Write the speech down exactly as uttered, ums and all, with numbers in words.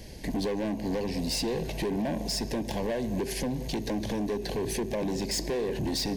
que nous avons un pouvoir judiciaire. Actuellement, c'est un travail de fond qui est en train d'être fait par les experts de ces